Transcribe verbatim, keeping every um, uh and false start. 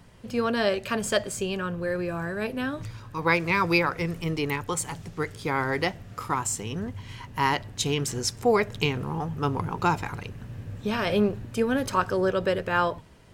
Do you want to kind of set the scene on where we are right now? Well, right now we are in Indianapolis at the Brickyard Crossing at James's fourth annual Memorial Golf Outing. Yeah, and do you want to talk a little bit about